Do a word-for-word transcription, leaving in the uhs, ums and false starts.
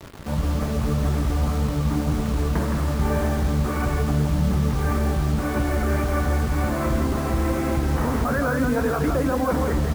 Haré la línea de la vida y la muerte.